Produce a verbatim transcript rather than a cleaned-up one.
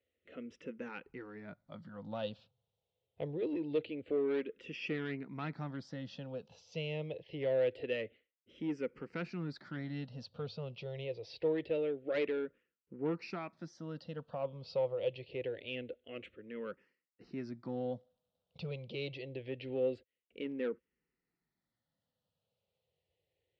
comes to that area of your life. I'm really looking forward to sharing my conversation with Sam Thiara today. He's a professional who's created his personal journey as a storyteller, writer, workshop facilitator, problem solver, educator, and entrepreneur. He has a goal to engage individuals in their